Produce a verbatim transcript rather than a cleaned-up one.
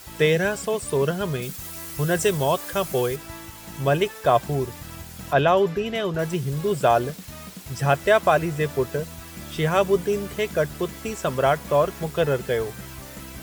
तेरहं सौ सोरहं में हुन जे मौत खां पोइ मलिक काफूर अलाउद्दीन ऐं उन जी हिंदू ज़ाल झात्यापाली जे पुटु शिहाबुद्दीन खे कठपुतली सम्राट तौरु मुक़ररु कयो।